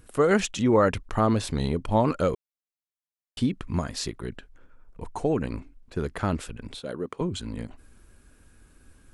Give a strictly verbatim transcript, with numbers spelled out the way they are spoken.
First you are to promise me upon oath, keep my secret, according to the confidence I repose in you.